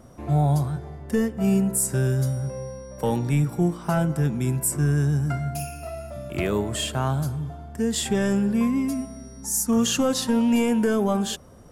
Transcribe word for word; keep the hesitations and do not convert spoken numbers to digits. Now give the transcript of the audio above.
我的影子，风里呼喊的名字，忧伤的旋律诉说陈年的往事。